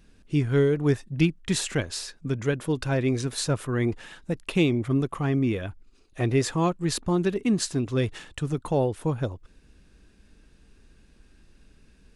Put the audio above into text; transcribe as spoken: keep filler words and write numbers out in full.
He heard with deep distress the dreadful tidings of suffering that came from the Crimea, and his heart responded instantly to the call for help.